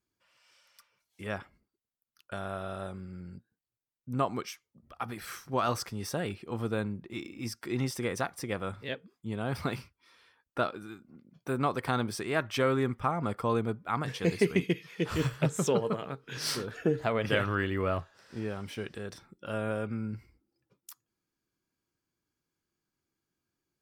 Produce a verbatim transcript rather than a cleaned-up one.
Yeah. Um, not much. I mean, what else can you say other than he's he needs to get his act together? Yep. You know, like that. They're not the kind of. He had Jolyon Palmer call him an amateur this week. I saw that. So, that went down yeah. really well. Yeah, I'm sure it did. Um,